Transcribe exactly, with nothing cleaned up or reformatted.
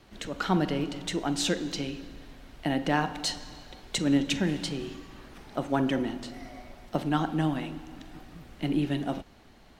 to accommodate to uncertainty and adapt to an eternity of wonderment, of not knowing, and even of